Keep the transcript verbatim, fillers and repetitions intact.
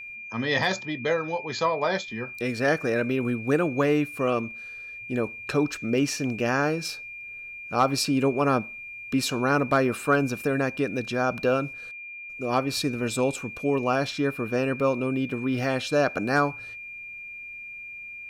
I mean, it has to be better than what we saw last year. Exactly. And I mean, we went away from, you know, Coach Mason guys. Obviously, you don't want to be surrounded by your friends if they're not getting the job done. Obviously, the results were poor last year for Vanderbilt. No need to rehash that. But now,